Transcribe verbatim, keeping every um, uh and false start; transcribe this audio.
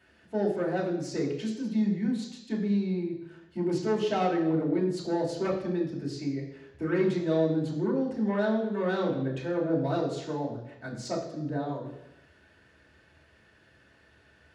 Oh, for heaven's sake, just as you used to be. He was still shouting when a wind squall swept him into the sea. The raging elements whirled him around and around in a terrible maelstrom and sucked him down.